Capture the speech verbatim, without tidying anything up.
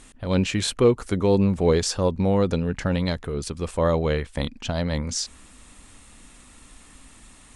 and when she spoke, the golden voice held more than returning echoes of the faraway, faint chimings.